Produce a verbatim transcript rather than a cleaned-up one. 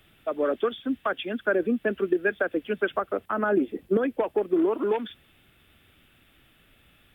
laborator sunt pacienți care vin pentru diverse afecțiuni să-și facă analize. Noi, cu acordul lor, luăm